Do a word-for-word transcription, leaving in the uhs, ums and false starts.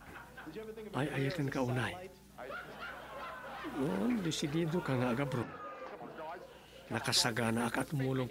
Ay, ayatan ka unay. Noon, desidido ka nga aga bro. Nakasagana ka at tumulong